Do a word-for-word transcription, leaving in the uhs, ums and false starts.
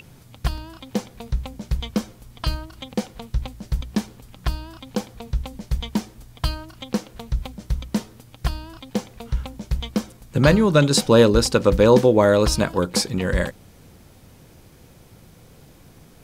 The menu will then display a list of available wireless networks in your area.